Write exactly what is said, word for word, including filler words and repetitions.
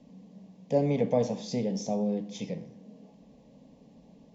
Tell me the price of Sweet and Sour Chicken